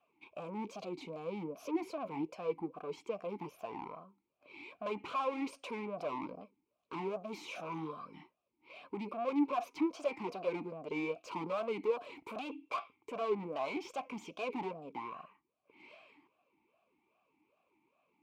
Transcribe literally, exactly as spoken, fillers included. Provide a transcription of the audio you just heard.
에너지를 주는 싱어송라이터의 곡으로 시작을 해봤어요. My power's turned on. I'll be strong. 우리 굿모닝 팝스 청취자 가족 여러분들의 전원에도 불이 탁 들어오는 날 시작하시길 바랍니다.